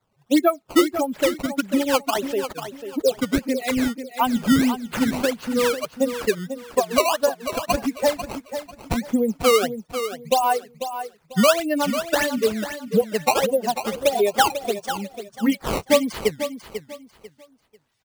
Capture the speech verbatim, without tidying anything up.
We don't keep on Satan to glorify Satan, or to bring in any undue sensational attention, but rather to educate and to inform, by, by knowing and understanding what the Bible has to say about Satan, we expose him.